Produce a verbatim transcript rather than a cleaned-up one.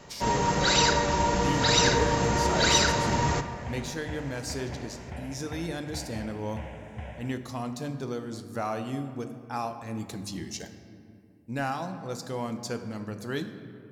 Make sure your message is easily understandable and your content delivers value without any confusion. Now, let's go on tip number three.